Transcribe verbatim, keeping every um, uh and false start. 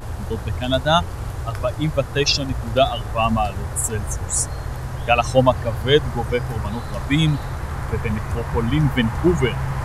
עומדות בקנדה ארבעים ותשע נקודה ארבע מעלות צלזיוס. גל החום הכבד גובה קורבנות רבים, ובמטרופולין ונקובר